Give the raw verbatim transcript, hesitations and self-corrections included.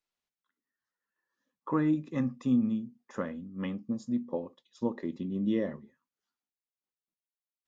Craig and Tyne train maintenance depot is located in the area.